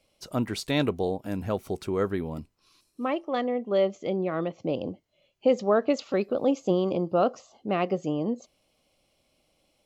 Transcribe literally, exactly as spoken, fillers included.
understandable and helpful to everyone. Mike Leonard lives in Yarmouth, Maine. His work is frequently seen in books, magazines,